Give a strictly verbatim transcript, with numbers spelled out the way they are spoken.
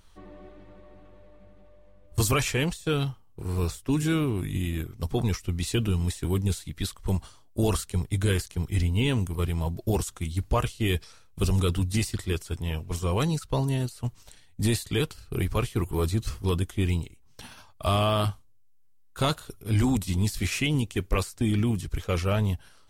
Возвращаемся в студию, и напомню, что беседуем мы сегодня с епископом Орским и Гайским Иринеем, говорим об Орской епархии. В этом году десять лет со дня образования исполняется, десять лет епархией руководит владыка Ириней. А как люди, не священники, простые люди, прихожане,